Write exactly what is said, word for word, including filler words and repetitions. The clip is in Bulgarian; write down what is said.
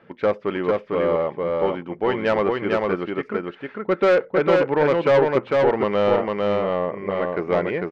участвали в, в, в този двубой, няма да свират следващия кръг, което е едно добро начало, начало форма на, на, на наказание.